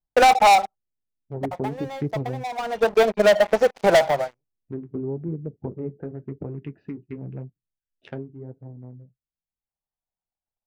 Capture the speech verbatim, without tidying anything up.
खेला था, सपने में माने जब गेम खेला था कैसे खेला था भाई? बिल्कुल, वो भी मतलब एक तरह की पॉलिटिक्स ही थी, मतलब छल किया था उन्होंने।